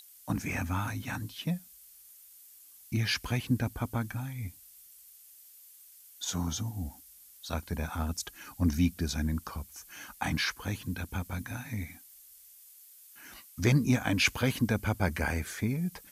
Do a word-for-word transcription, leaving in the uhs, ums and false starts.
Und wer war Jantje? Ihr sprechender Papagei. So, so, sagte der Arzt und wiegte seinen Kopf. Ein sprechender Papagei. Wenn ihr ein sprechender Papagei fehlt,